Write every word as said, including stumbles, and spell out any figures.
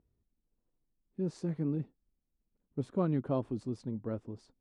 Yes, secondly. Raskolnikov was listening breathless.